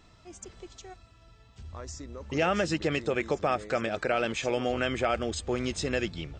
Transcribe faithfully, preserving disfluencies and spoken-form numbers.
Já mezi těmito vykopávkami a králem Šalomounem žádnou spojnici nevidím.